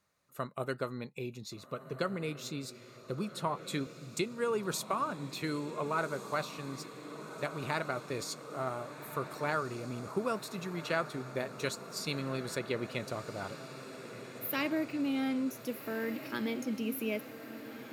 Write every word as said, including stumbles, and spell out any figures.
from other government agencies. But the government agencies that we talked to didn't really respond to a lot of the questions that we had about this uh, for clarity. I mean, who else did you reach out to that just seemingly was like, yeah, we can't talk about it? Cyber Command deferred comment to D C S